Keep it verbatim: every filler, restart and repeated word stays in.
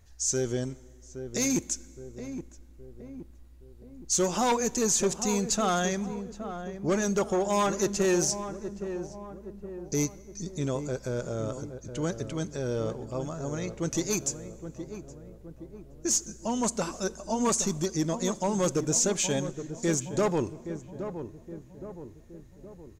seven, eight. So how it is fifteen times when in the Quran it is eight, you know, uh, uh, twenty, twenty, uh, how many? twenty-eight. This almost, the, almost, you know, almost the deception is double.